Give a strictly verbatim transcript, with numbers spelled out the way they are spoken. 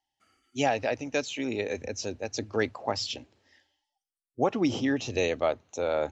Yeah, I I think that's really a, it's a that's a great question. What do we hear today about uh,